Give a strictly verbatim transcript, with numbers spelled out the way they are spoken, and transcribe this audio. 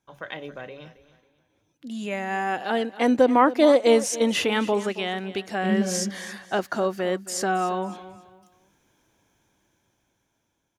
for anybody. Yeah, and, and the market is in shambles again because mm-hmm. of COVID, so